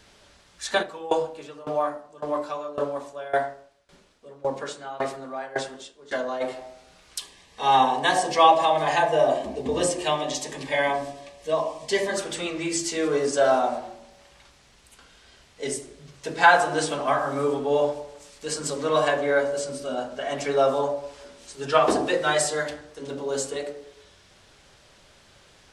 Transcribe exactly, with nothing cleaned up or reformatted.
It's kind of cool. Gives you a little more, little more color, a little more flair, a little more personality from the riders, which which I like. Uh, and that's the drop helmet. I have the the ballistic helmet just to compare them. The difference between these two is uh, is the pads on this one aren't removable. This one's a little heavier. This one's the the entry level, so the drop's a bit nicer than the ballistic.